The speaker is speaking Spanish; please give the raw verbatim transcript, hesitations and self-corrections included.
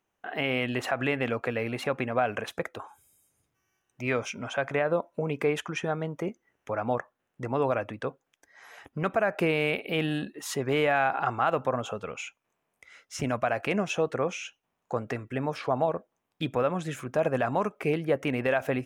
eh, les hablé de lo que la Iglesia opinaba al respecto. Dios nos ha creado única y exclusivamente por amor, de modo gratuito. No para que Él se vea amado por nosotros, sino para que nosotros contemplemos su amor y podamos disfrutar del amor que Él ya tiene y de la felicidad